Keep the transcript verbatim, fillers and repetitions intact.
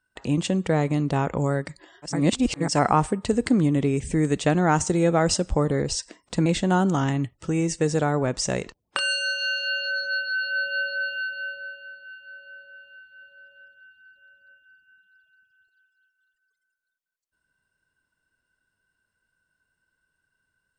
ancient dragon dot org. Our initiatives are offered to the community through the generosity of our supporters. To Nation Online, please visit our website.